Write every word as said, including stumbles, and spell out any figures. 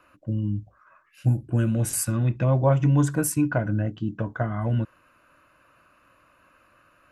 com, com, com emoção. Então eu gosto de música assim, cara, né? Que toca a alma.